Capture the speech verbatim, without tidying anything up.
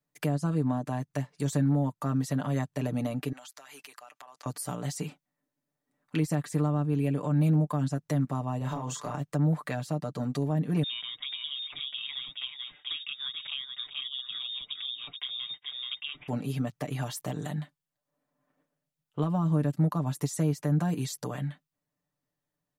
Käy Savimaata, että jo sen muokkaamisen ajatteleminenkin nostaa hikikarpalot otsallesi. Lisäksi lavaviljely on niin mukaansa tempaavaa ja hauskaa, että muhkea sato tuntuu vain yli... kun ihmettä ihastellen. Lavaa hoidat mukavasti seisten tai istuen.